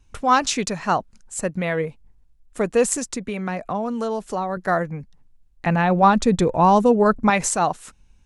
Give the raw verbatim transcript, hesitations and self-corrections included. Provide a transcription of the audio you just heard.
want you to help," said Mary, "for this is to be my own little flower garden, and I want to do all the work myself."